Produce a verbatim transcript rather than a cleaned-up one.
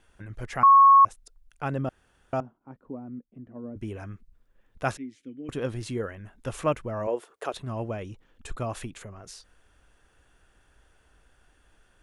yn Patrast anima aquam intorobilem. That is the water of his urine, the flood whereof, cutting our way, took our feet from us.